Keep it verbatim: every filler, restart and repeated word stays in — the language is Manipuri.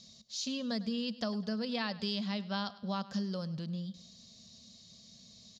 ꯁꯤꯃꯗꯤ ꯇꯧꯗꯕ ꯌꯥꯗꯦ ꯍꯥꯏꯕ ꯋꯥꯈꯜꯂꯣꯟꯗꯨꯅꯤ꯫